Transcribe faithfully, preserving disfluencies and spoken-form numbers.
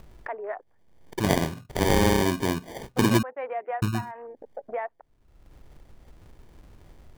calidad. Porque pues ellas ya están, ya